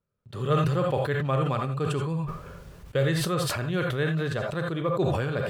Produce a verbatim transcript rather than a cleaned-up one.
ଧୁରନ୍ଧର ପକେଟମାରୁ ମାନଙ୍କ ଯୋଗୁଁ ପ୍ୟାରିସର ସ୍ଥାନୀୟ ଟ୍ରେନରେ ଯାତ୍ରା କରିବାକୁ ଭୟ ଲାଗେ।